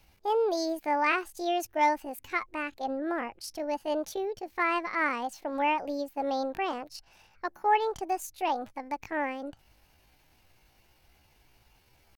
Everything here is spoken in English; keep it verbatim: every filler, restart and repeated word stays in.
In these, the last year's growth is cut back in March to within two to five eyes from where it leaves the main branch, according to the strength of the kind.